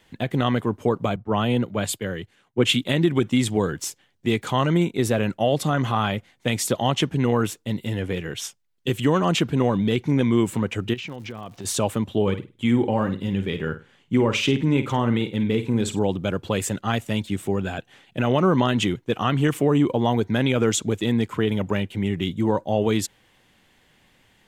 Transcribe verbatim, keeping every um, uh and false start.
an economic report by Brian Westbury, which he ended with these words: "The economy is at an all-time high thanks to entrepreneurs and innovators." If you're an entrepreneur making the move from a traditional job to self-employed, you are an innovator. You are shaping the economy and making this world a better place, and I thank you for that. And I want to remind you that I'm here for you along with many others within the Creating a Brand community. You are always